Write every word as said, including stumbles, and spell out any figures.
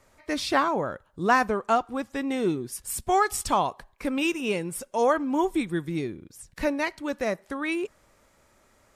the shower, lather up with the news, sports talk, comedians, or movie reviews. Connect with at three